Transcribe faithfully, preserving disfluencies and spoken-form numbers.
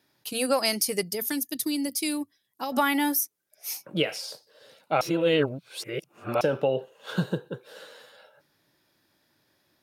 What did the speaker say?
Can you go into the difference between the two albinos? Yes. Uh, simple.